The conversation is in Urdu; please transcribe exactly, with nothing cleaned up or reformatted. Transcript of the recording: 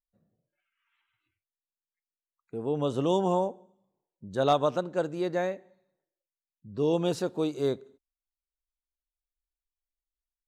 کہ وہ مظلوم ہوں، جلا وطن کر دیے جائیں، دو میں سے کوئی ایک،